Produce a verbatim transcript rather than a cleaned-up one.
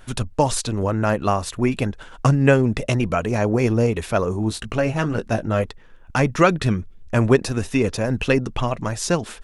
to Boston one night last week, and unknown to anybody, I waylaid a fellow who was to play Hamlet that night. I drugged him and went to the theatre and played the part myself.